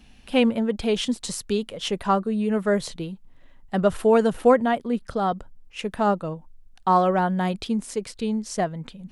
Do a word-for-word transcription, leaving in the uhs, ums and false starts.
came invitations to speak at Chicago University and before the Fortnightly Club, Chicago, all around nineteen sixteen seventeen.